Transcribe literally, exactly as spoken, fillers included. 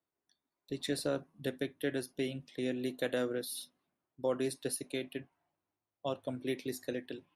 Teachers are depicted as being clearly cadaverous, bodies desiccated or completely skeletal.